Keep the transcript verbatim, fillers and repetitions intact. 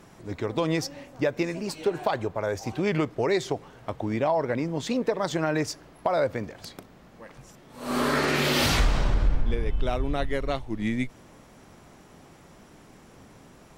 de que Ordóñez ya tiene listo el fallo para destituirlo y por eso acudirá a organismos internacionales para defenderse. Le declaro una guerra jurídica